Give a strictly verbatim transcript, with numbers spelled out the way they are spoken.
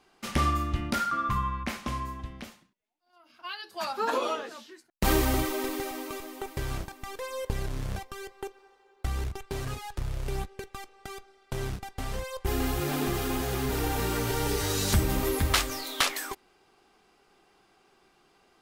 un, deux, trois. Gauche.